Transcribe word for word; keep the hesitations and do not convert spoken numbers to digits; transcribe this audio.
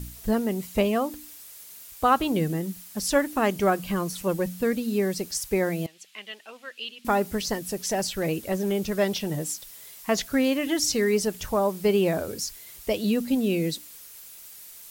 them and failed? Bobby Newman, a certified drug counselor with thirty years experience and an over eighty-five percent success rate as an interventionist, has created a series of twelve videos that you can use